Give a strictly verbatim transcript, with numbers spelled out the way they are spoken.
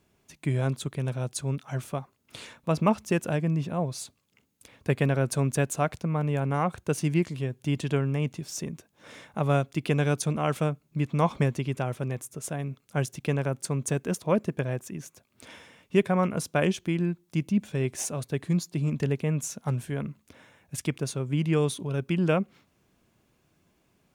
Sie gehören zur Generation Alpha. Was macht sie jetzt eigentlich aus? Der Generation Z sagte man ja nach, dass sie wirkliche Digital Natives sind. Aber die Generation Alpha wird noch mehr digital vernetzter sein, als die Generation Z es heute bereits ist. Hier kann man als Beispiel die Deepfakes aus der künstlichen Intelligenz anführen. Es gibt also Videos oder Bilder,